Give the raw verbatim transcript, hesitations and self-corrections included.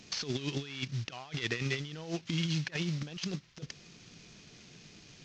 absolutely dogged. And, and you know, you, you mentioned the, the